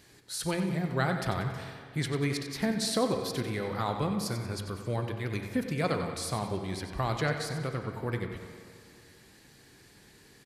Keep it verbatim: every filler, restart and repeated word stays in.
Swing and ragtime, he's released ten solo studio albums and has performed in nearly fifty other ensemble music projects and other recording appearances.